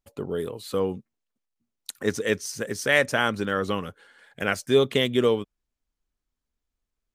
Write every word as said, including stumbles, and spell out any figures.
the rails. So it's it's it's sad times in Arizona, and I still can't get over